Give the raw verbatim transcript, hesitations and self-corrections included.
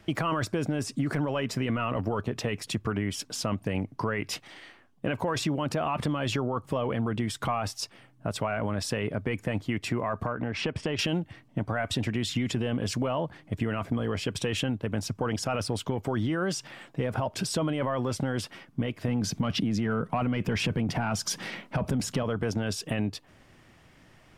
e-commerce business, you can relate to the amount of work it takes to produce something great. And of course, you want to optimize your workflow and reduce costs. That's why I want to say a big thank you to our partner, ShipStation, and perhaps introduce you to them as well. If you're not familiar with ShipStation, they've been supporting Side Hustle School for years. They have helped so many of our listeners make things much easier, automate their shipping tasks, help them scale their business, and